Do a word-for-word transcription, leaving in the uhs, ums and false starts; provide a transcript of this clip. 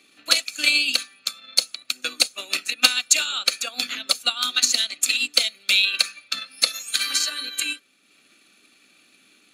with glee. Those bones in my jaw don't have a flaw, my shiny teeth and me. My shiny teeth.